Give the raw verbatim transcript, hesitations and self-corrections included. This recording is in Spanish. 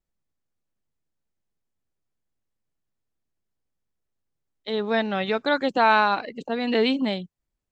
Eh, bueno, yo creo que está, que está bien de Disney.